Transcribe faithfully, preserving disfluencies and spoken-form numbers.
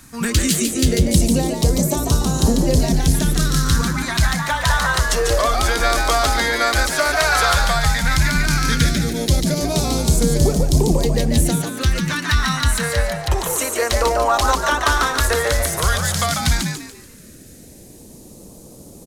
Make it sing, then they sing like there is some. Cook them like a summer. We are like a lunch. Until I'm back in on the sun. The baby them overcome us. Boy, them soft like a dance. See them don't have no commands.